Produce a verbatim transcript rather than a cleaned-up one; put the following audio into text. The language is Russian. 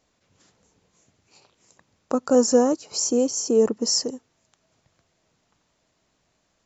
показать все сервисы